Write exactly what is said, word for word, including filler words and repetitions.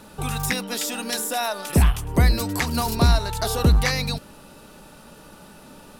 Through the tip and shoot him in silence. Brand new coupe, no mileage. I show the gang and